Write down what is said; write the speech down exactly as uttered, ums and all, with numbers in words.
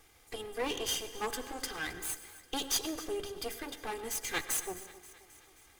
been reissued multiple times, each including different bonus tracks for